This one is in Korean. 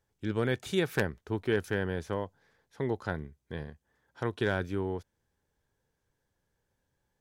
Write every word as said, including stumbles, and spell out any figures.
일본의 티에프엠, 도쿄 에프엠에서 선곡한 네, 하루키 라디오